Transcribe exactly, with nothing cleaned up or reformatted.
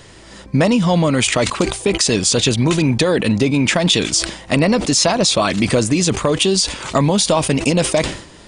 Many homeowners try quick fixes such as moving dirt and digging trenches and end up dissatisfied because these approaches are most often ineffective.